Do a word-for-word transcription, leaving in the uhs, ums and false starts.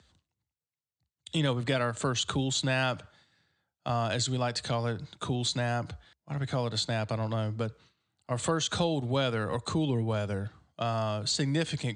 you know, we've got our first cool snap, uh, as we like to call it, cool snap. Why do we call it a snap? I don't know. But our first cold weather or cooler weather, uh, significant